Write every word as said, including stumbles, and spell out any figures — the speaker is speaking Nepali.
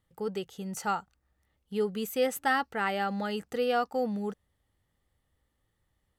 को देखिन्छ। यो विशेषता प्रायः मैत्रेयको मूर्तिमा